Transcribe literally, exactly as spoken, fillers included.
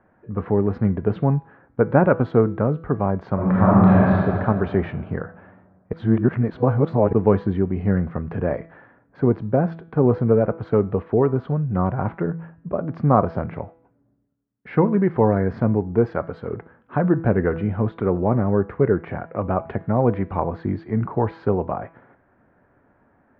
before listening to this one, but that episode does provide some context for the conversation here. It's the voices you'll be hearing from today. So it's best to listen to that episode before this one, not after, but it's not essential. Shortly before I assembled this episode, Hybrid Pedagogy hosted a one-hour Twitter chat about technology policies in course syllabi.